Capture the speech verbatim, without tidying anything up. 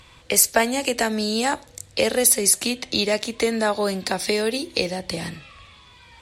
Ezpainak eta mihia erre zaizkit irakiten dagoen kafe hori edatean.